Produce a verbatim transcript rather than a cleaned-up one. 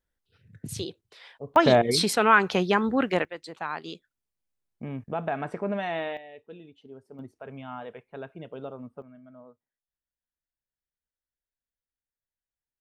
Sì, poi Okay. ci sono anche gli hamburger vegetali. Mh, vabbè, ma secondo me quelli lì ce li possiamo risparmiare, perché alla fine poi loro non sono nemmeno